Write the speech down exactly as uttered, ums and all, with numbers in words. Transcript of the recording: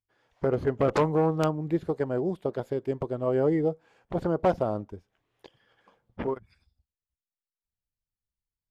Pero si me pongo una- un disco que me gusta, que hace tiempo que no había oído, pues se me pasa antes. Pues